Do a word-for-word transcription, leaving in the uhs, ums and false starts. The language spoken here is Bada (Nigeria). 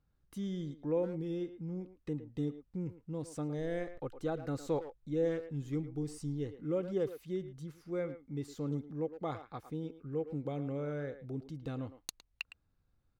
ti kulɔ me nu tɛndɛ kun nɔ sangɛ ɔtia dansɔ yɛ nzuen bosi yɛ lɔdi yɛ fie di fuɛ mesɔni lɔkpa afin lɔkungba nɔ bonti danɔ.